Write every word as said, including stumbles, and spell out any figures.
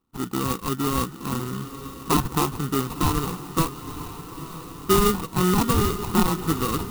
with the idea of um, person being part of it. But there's another part to this